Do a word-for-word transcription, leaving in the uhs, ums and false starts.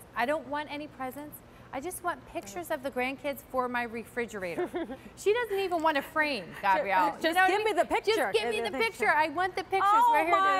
I don't want any presents. I just want pictures of the grandkids for my refrigerator. She doesn't even want a frame, Gabrielle. Just you know give I mean? me the picture. Just give me the picture. picture. I want the pictures. Oh right here.